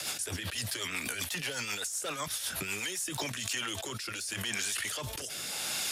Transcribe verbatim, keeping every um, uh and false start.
Ça pépite euh, Tidjane Salin, mais c'est compliqué. Le coach de C B nous expliquera pourquoi.